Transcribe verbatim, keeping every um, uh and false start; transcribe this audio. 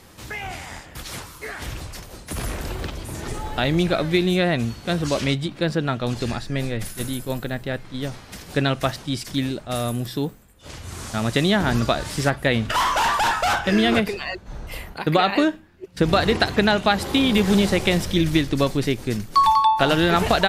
Timing kat Veil ni kan, kan sebab magic kan senang counter marksman guys. Jadi korang kena hati-hati lah. Kenal pasti skill uh, musuh. Nah macam ni lah, nampak si Sakai ni. Macam ni lah guys. Sebab apa? Sebab dia tak kenal pasti dia punya second skill Veil tu berapa second. Kalau dia nampak dah